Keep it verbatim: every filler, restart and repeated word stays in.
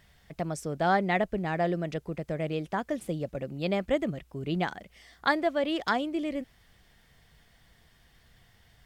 சட்ட மசோதா நடப்பு நாடாளுமன்ற கூட்டத்தொடரில் தாக்கல் செய்யப்படும் என பிரதமர் கூறினார். அந்த வரி ஐந்திலிருந்து